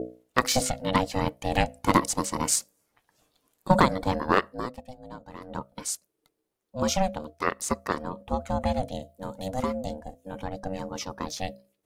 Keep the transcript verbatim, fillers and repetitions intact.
アクシスの代表をやっている多田翼です。今回のテーマはマーケティングのブランドです。面白いと思ったサッカーの東京ヴェルディのリブランディングの取り組みをご紹介し、